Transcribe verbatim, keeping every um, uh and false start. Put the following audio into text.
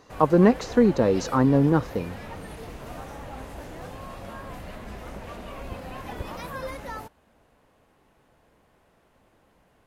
Of the next three days I know nothing.